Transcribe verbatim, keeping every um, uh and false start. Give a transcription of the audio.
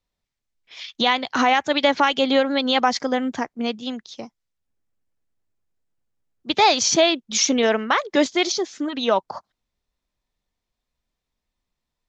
Yani hayata bir defa geliyorum ve niye başkalarını tatmin edeyim ki? Bir de şey düşünüyorum ben, gösterişin sınırı yok.